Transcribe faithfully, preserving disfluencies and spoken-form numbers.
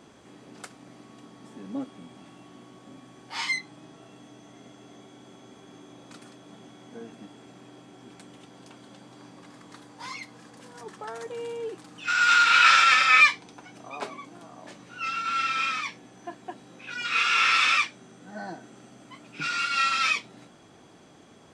C'est maintenant. Oh, birdie! Oh, no. Ah.